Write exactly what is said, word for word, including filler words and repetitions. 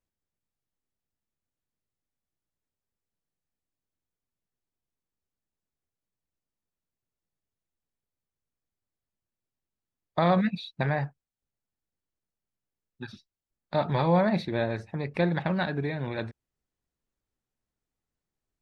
اه ماشي تمام. بس اه ما هو ماشي، بس احنا بنتكلم، احنا قلنا ادريانو.